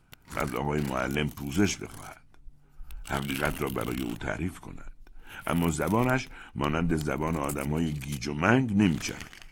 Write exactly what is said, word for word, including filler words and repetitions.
از آقای معلم پوزش بخواهد، حقیقت را برای او تعریف کند، اما زبانش مانند زبان آدم‌های گیج و منگ نمی‌چرخید.